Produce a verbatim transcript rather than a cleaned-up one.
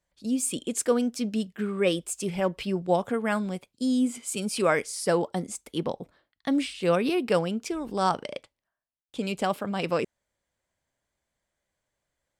You see, it's going to be great to help you walk around with ease since you are so unstable. I'm sure you're going to love it. Can you tell from my voice?